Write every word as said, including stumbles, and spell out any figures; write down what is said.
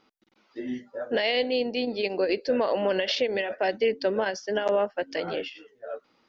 nayo ni indi ngingo ituma umuntu ashimira Padiri Thomas n'abo bafatanyije